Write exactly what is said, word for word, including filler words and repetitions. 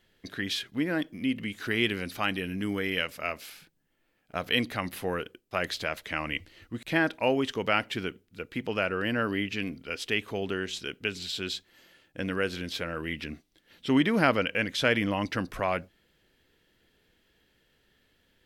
increase, we need to be creative in finding a new way of, of, of income for Flagstaff County. We can't always go back to the, the people that are in our region, the stakeholders, the businesses, and the residents in our region. So we do have an, an exciting long-term project.